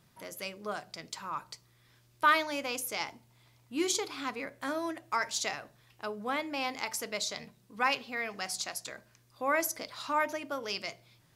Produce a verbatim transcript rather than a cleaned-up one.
as they looked and talked. Finally, they said, "You should have your own art show, a one-man exhibition right here in Westchester." Horace could hardly believe it.